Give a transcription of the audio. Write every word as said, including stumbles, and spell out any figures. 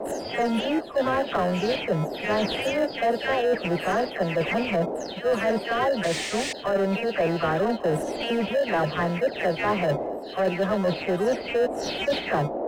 Sanjeev Kumar foundation राष्ट्रीय स्तर का एक विकास संगठन है जो हर साल बच्चों और उनके परिवारों को सीधे लाभान्वित करता है और यह मुख्य रूप से शिक्षा